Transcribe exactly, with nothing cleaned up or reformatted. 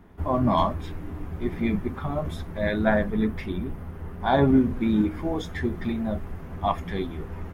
Or not, if he becomes a liability, I will be forced to clean up after you.